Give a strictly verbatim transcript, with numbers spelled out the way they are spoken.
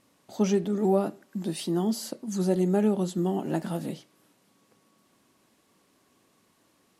projet de loi de finances, vous allez malheureusement l'aggraver.